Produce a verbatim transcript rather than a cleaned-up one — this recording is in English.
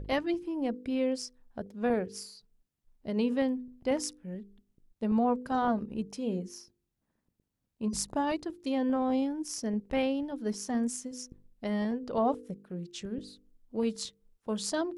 everything appears adverse and even desperate, the more calm it is. In spite of the annoyance and pain of the senses and of the creatures, which for some